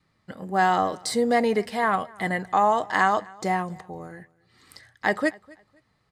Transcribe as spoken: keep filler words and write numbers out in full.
Well, too many to count, and an all-out downpour. I quick